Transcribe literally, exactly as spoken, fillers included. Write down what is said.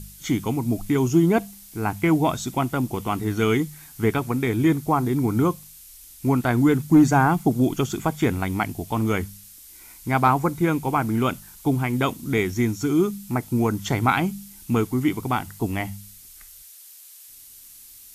chỉ có một mục tiêu duy nhất là kêu gọi sự quan tâm của toàn thế giới về các vấn đề liên quan đến nguồn nước, nguồn tài nguyên quý giá phục vụ cho sự phát triển lành mạnh của con người. Nhà báo Vân Thiêng có bài bình luận cùng hành động để gìn giữ mạch nguồn chảy mãi. Mời quý vị và các bạn cùng nghe.